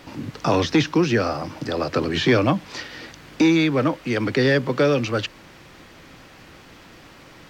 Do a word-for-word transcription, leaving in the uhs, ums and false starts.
als discos i a, i a la televisió, no? I, bueno, i en aquella època, doncs, vaig